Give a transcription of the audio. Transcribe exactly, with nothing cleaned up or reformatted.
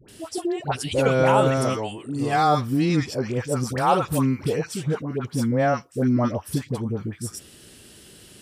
Also ich glaube, äh, ja, wenig. Also, also gerade von P S hätten wir ein bisschen mehr, wenn man auch Tick darunter ist.